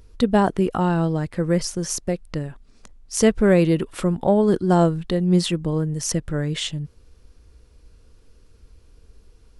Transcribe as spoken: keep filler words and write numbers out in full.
about the isle like a restless spectre, separated from all it loved and miserable in the separation.